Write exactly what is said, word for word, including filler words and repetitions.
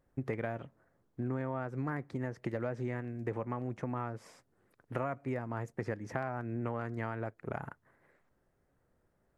integrar nuevas máquinas que ya lo hacían de forma mucho más rápida, más especializada, no dañaban la, la,